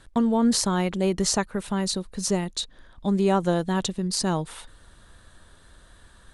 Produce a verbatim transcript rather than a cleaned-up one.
On one side lay the sacrifice of Cosette, on the other that of himself.